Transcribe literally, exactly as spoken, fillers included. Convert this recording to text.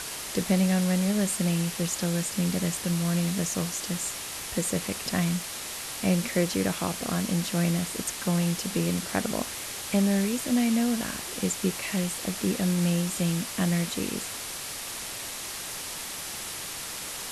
depending on when you're listening. If you're still listening to this the morning of the solstice Pacific time, I encourage you to hop on and join us. It's going to be incredible. And the reason I know that is because of the amazing energies